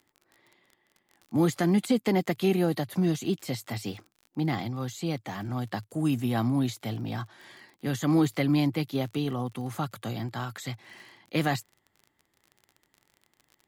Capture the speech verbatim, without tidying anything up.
Muista nyt sitten, että kirjoitat myös itsestäsi. Minä en voi sietää noita kuivia muistelmia, joissa muistelmien tekijä piiloutuu faktojen taakse. Eväst